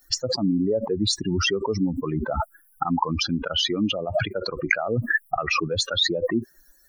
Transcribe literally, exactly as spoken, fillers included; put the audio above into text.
Aquesta família té distribució cosmopolita, amb concentracions a l'Àfrica tropical, al sud-est asiàtic,